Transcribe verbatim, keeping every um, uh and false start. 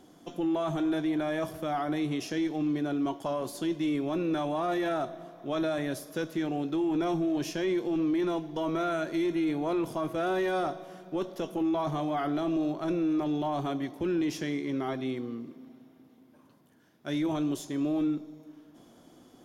اتقوا الله الذي لا يخفى عليه شيء من المقاصد والنوايا ولا يستتر دونه شيء من الضمائر والخفايا، واتقوا الله واعلموا أن الله بكل شيء عليم. أيها المسلمون،